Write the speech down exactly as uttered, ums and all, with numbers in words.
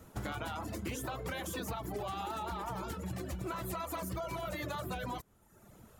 Cara está prestes a voar nas asas coloridas da emoção.